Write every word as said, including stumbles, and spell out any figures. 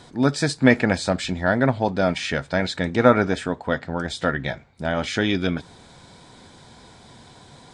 let's just make an assumption here. I'm going to hold down shift. I'm just going to get out of this real quick and we're going to start again. Now I'll show you the